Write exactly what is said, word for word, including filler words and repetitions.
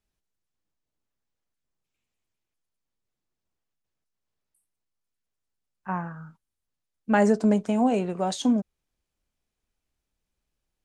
Ah, mas eu também tenho ele, gosto muito.